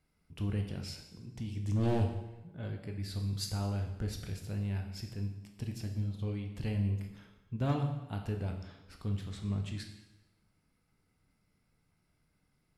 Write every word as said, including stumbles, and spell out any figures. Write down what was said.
tú reťaz tých dní, kedy som stále bez prestania si ten tridsaťminútový tréning dal a teda skončil som na čist